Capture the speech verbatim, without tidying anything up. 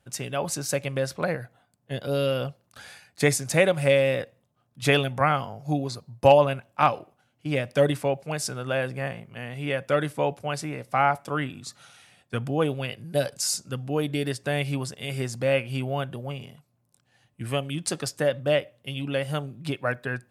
team. That was his second best player. And uh, Jason Tatum had Jaylen Brown, who was balling out. He had thirty-four points in the last game, man. He had thirty-four points. He had five threes. The boy went nuts. The boy did his thing. He was in his bag. He wanted to win. You feel me? You took a step back and you let him get right there